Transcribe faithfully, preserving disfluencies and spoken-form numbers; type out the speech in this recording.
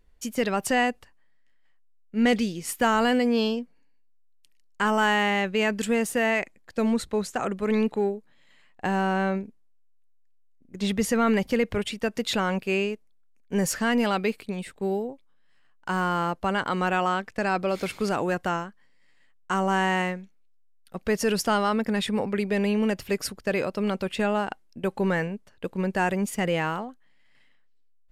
dvacet dvacet médií stále není, ale vyjadřuje se k tomu spousta odborníků. Když by se vám nechtěli pročítat ty články, nescháněla bych knížku a pana Amarala, která byla trošku zaujatá, ale opět se dostáváme k našemu oblíbenému Netflixu, který o tom natočil dokument, dokumentární seriál.